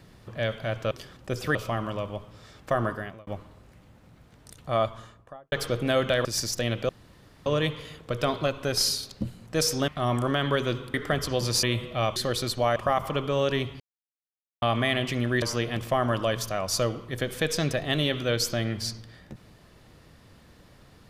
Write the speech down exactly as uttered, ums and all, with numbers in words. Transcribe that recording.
at the, the three farmer level, farmer grant level. Uh, projects with no direct sustainability, but don't let this, this limit. Um, remember the three principles of city, uh, resources-wide profitability, uh, managing reasonably, and farmer lifestyle. So if it fits into any of those things,